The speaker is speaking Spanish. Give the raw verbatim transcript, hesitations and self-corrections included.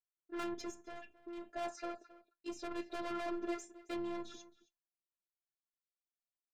Manchester, Newcastle y sobre todo Londres tenían sus